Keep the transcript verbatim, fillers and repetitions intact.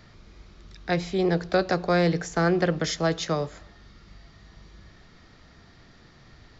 афина кто такой александр башлачев